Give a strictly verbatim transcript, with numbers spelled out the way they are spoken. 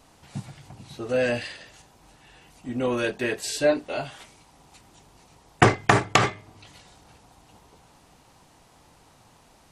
So there, you know they're dead center.